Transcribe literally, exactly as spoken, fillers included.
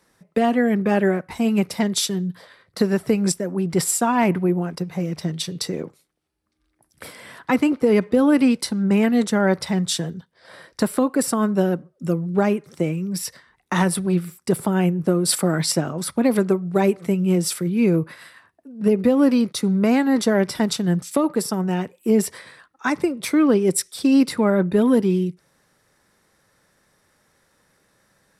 better and better at paying attention to the things that we decide we want to pay attention to. I think the ability to manage our attention, to focus on the, the right things as we've defined those for ourselves, whatever the right thing is for you, the ability to manage our attention and focus on that is, I think truly it's key to our ability